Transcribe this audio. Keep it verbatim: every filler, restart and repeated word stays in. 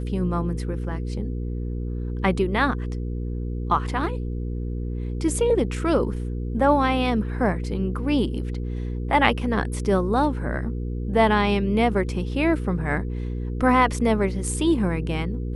few moments' reflection. I do not. Ought I? To say the truth, though I am hurt and grieved that I cannot still love her, that I am never to hear from her, perhaps never to see her again,